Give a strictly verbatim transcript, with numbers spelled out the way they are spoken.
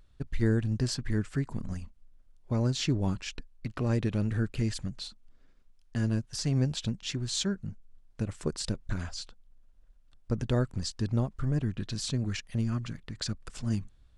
It appeared and disappeared frequently, while as she watched, it glided under her casements, and at the same instant she was certain that a footstep passed. But the darkness did not permit her to distinguish any object except the flame.